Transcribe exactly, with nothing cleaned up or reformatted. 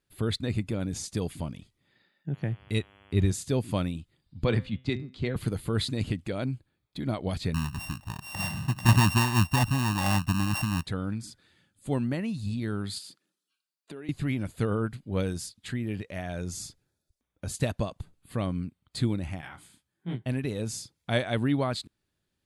First Naked Gun is still funny. Okay. It It is still funny, but if you didn't care for the First Naked Gun, do not watch any of the sequels. Because there is definitely a lot of diminishing returns. For many years, thirty-three and a third was treated as a step up from two and a half. Hmm. And it is. I, I rewatched